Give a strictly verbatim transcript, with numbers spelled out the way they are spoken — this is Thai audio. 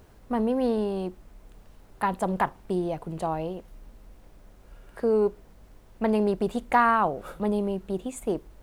มันไม่มีการจำกัดปีอะคุณจอยคือมันยังมีปีที่เก้ามันยังมีปีที่สิบ